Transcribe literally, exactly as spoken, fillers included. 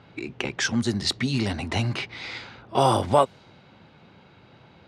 Ik kijk soms in de spiegel en ik denk... Oh, wat...